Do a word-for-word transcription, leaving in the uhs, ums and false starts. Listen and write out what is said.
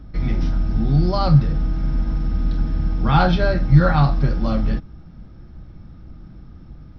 Loved it. Raja, your outfit loved it.